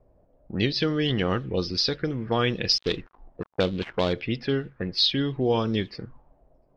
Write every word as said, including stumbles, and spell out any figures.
Newton Vineyard was the second wine estate established by Peter and Sue Hoa Newton.